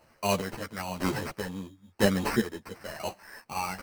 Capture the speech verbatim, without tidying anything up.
other technology has been demonstrated to fail. Uh,